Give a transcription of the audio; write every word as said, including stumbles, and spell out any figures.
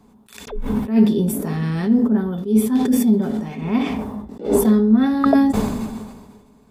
Ragi instan kurang lebih satu sendok teh sama